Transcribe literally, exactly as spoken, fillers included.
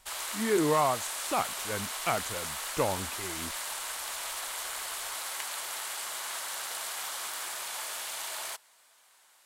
You are such an utter donkey.